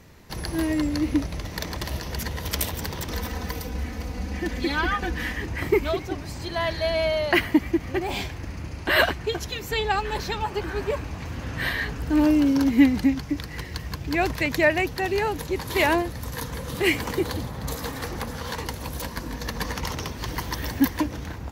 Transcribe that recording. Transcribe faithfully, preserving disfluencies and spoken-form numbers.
Ya ne otobüsçülerle ne hiç kimseyle anlaşamadık bugün. Ay. Yok tekerlekleri yok, git ya.